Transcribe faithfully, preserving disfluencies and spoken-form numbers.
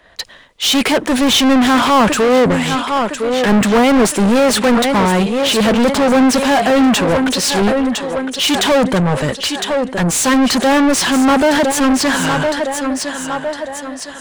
She kept the vision in her heart always, and when, as the years went by, she had little ones of her own to rock to sleep, she told them of it, and sang to them as her mother had sung to her.